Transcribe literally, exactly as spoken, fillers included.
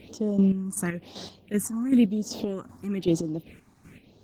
So there's some really beautiful images in the